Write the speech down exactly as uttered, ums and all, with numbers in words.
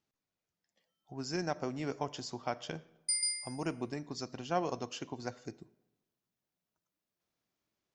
"Łzy napełniły oczy słuchaczy, a mury budynku zadrżały od okrzyków zachwytu."